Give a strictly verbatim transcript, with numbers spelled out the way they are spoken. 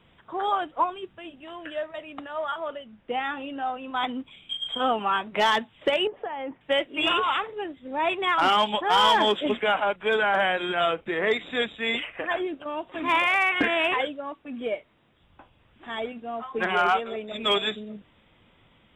Of course, only for you. You already know I hold it down. You know, you might. Oh my God, say something, Sissy. No, I'm just right now. I, am, I almost forgot how good I had it out there. Hey, Sissy. How you gonna forget? Hey. How you gonna forget? How you gonna forget? Nah, you know this.